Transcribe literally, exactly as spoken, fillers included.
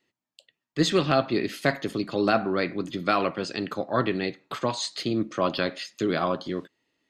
This will help you effectively collaborate with developers and coordinate cross-team projects throughout your